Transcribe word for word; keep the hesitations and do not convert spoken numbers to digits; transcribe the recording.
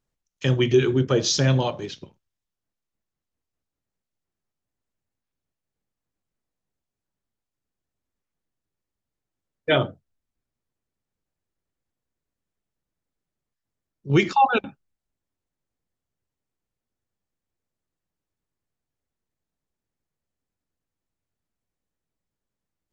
and we did we played sandlot baseball. Yeah, we call it.